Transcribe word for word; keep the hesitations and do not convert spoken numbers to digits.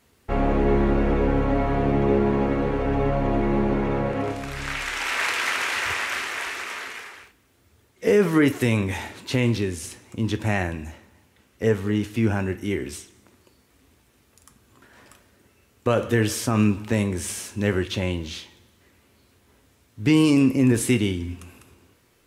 Everything changes in Japan every few hundred years. But there's some things never change. Being in the city,